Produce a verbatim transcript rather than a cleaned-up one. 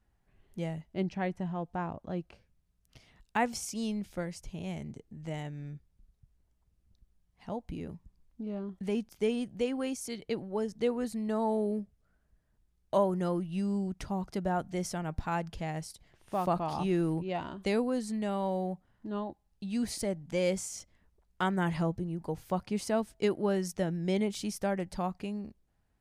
Yeah. And try to help out. Like, I've seen firsthand them help you. Yeah. They they they wasted it was there was no oh no, you talked about this on a podcast. Fuck, Fuck off. you. Yeah. There was no no you said this. I'm not helping you. Go fuck yourself. It was the minute she started talking